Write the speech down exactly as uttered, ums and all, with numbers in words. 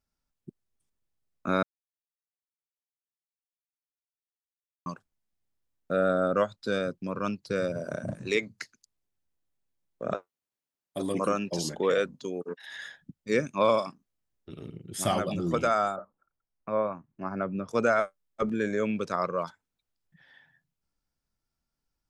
آه آه رحت اتمرنت آه ليج، الله يكون في اتمرنت عونك يعني. سكواد و ايه اه مم، ما احنا صعب قوي. بناخدها. اه ما احنا بناخدها قبل اليوم بتاع الراحة.